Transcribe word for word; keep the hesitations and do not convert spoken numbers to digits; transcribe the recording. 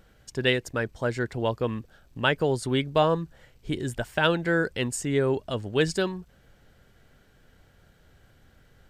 Today it's my pleasure to welcome Michael Zwiegbaum. He is the founder and C E O of Wisdom.